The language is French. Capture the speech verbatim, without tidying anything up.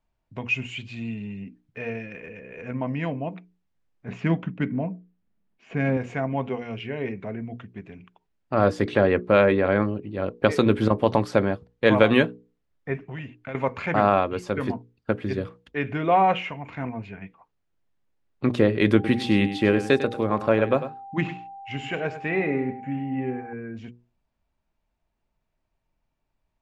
Donc, je me suis dit, eh, elle m'a mis au monde, elle s'est occupée de moi. C'est, c'est à moi de réagir et d'aller m'occuper d'elle, quoi. Ah, c'est clair, il y a pas, il y a rien, il y a personne de Et plus important que sa mère. Et elle va voilà. mieux? Et oui, elle va très bien, Ah, bah ça me fait justement. très Et, plaisir. et de là, je suis rentré en Algérie, quoi. Ok. Et depuis, tu tu y es resté, t'as trouvé un travail là-bas? Oui, je suis resté et puis euh, je